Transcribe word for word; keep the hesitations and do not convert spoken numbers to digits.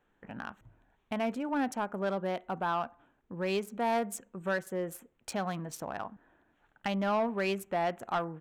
enough. And I do want to talk a little bit about raised beds versus tilling the soil. I know raised beds are